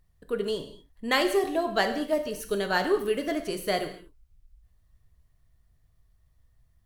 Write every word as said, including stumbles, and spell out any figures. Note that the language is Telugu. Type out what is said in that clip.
కుడిని నైజర్లో బందీగా తీసుకున్నవారు విడుదల చేశారు.